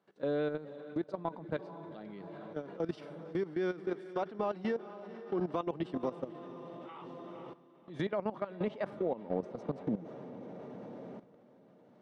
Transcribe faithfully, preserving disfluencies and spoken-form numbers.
äh, würde es auch mal komplett reingehen. Ja, also ich, wir, wir das zweite Mal hier und waren noch nicht im Wasser. Sieht auch noch nicht erfroren aus, das ist ganz gut.